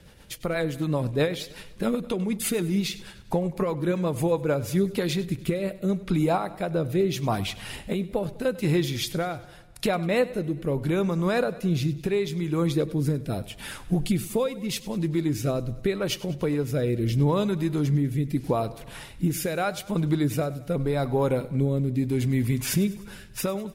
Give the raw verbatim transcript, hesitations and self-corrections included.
praias do Nordeste. Então eu estou muito feliz com o programa Voa Brasil, que a gente quer ampliar cada vez mais. É importante registrar que a meta do programa não era atingir três milhões de aposentados. O que foi disponibilizado pelas companhias aéreas no ano de dois mil e vinte e quatro e será disponibilizado também agora no ano de dois mil e vinte e cinco são